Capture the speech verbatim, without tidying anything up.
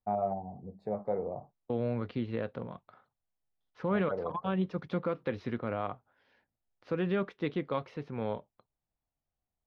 ああ、めっちゃわかるわ。騒音が聞いてた頭。そういうわのがたかるわかる。まにちょくちょくあったりするから、それでよくて結構アクセスも